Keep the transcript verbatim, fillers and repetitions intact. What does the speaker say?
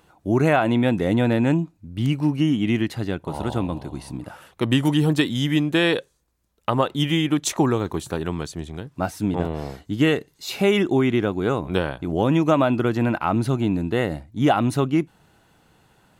올해 아니면 내년에는 미국이 일 위를 차지할 것으로 아. 전망되고 있습니다. 그러니까 미국이 현재 이 위인데 아마 일 위로 치고 올라갈 것이다 이런 말씀이신가요? 맞습니다. 어. 이게 셰일 오일이라고요. 네. 원유가 만들어지는 암석이 있는데 이 암석이